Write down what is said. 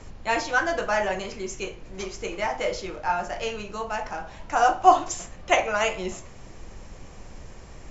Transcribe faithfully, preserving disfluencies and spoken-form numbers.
ya she wanted to buy Laneige lipstick lipstick then after that she I was like eh we go buy Colourpop's tagline is